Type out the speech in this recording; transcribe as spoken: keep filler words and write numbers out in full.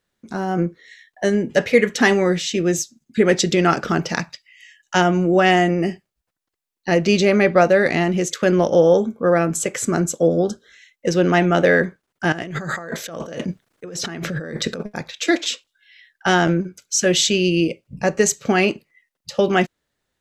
Um, and a period of time where she was pretty much a do not contact. Um, when uh, D J, my brother, and his twin Laol were around six months old, is when my mother uh, in her heart felt that it was time for her to go back to church. Um, so she, at this point, told my